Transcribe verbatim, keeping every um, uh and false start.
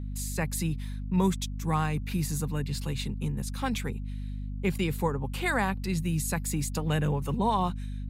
sexy, most dry pieces of legislation in this country. If the Affordable Care Act is the sexy stiletto of the law,